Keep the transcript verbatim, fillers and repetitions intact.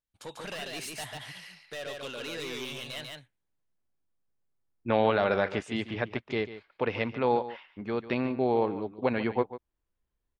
un poco realista, pero colorido y genial. No, la verdad que sí. Fíjate que, por ejemplo, yo tengo, lo- bueno, yo juego